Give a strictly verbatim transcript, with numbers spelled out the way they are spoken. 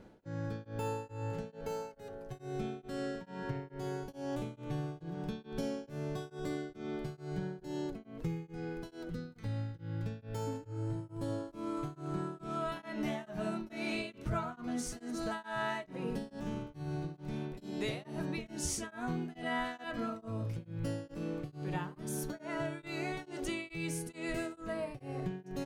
There have been some that I've broken, but I swear in the day still left